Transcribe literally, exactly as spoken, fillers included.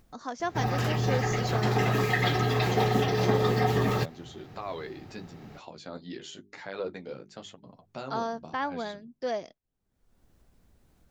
好像反正就是牺牲了。就是大为震惊，好像也是开了那个叫什么斑纹吧？呃，斑纹，对。